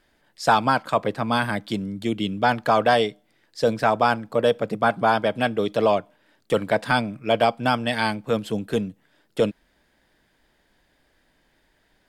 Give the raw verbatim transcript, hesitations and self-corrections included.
สามารถเข้าไปทำมาหากินอยู่ดินบ้านเก่าได้ซึ่งชาวบ้านก็ได้ปฏิบัติมาแบบนั้นโดยตลอดจนกระทั่งระดับน้ำในอ่างเพิ่มสูงขึ้นจน